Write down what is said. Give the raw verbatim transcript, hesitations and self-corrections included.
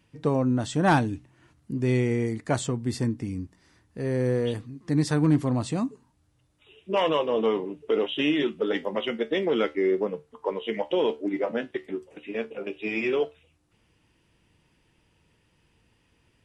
nacional del caso Vicentín. Eh, ¿Tenés alguna información? No, no, no, no, pero sí, la información que tengo es la que, bueno, conocemos todos públicamente, que el presidente ha decidido